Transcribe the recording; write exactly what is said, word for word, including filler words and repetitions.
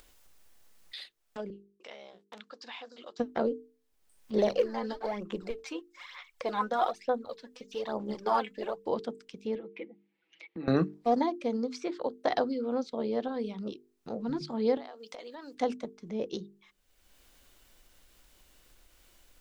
انا كنت بحب القطط قوي، لان انا جدتي كان عندها اصلا قطط كتيره، ومن النوع اللي بيربوا قطط كتير وكده. امم فانا كان نفسي في قطه قوي وانا صغيره، يعني وانا صغيره قوي تقريبا من تالتة ابتدائي.